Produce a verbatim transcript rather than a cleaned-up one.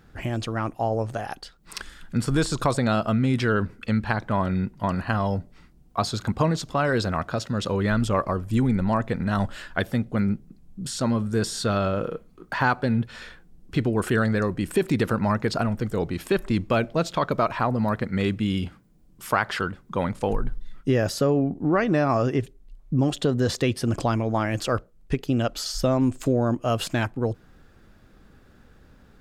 hands around all of that. And so this is causing a, a major impact on on how us as component suppliers and our customers, O E Ms, are, are viewing the market. Now, I think when some of this uh, happened, people were fearing there would be fifty different markets. I don't think there will be fifty, but let's talk about how the market may be fractured going forward. Yeah, so right now, if most of the states in the Climate Alliance are picking up some form of SNAP rule